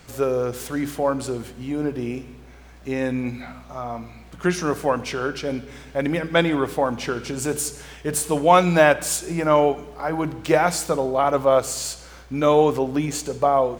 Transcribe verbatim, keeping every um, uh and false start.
the three forms of unity in um, the Christian Reformed Church and, and many Reformed churches. It's it's the one that, you know, I would guess that a lot of us know the least about.